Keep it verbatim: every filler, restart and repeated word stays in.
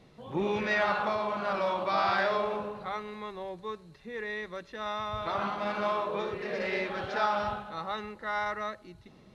भूम्यापो नलो वायो खं मनो बुद्धिरेव च खं मनो बुद्धिरेव च अहंकार इति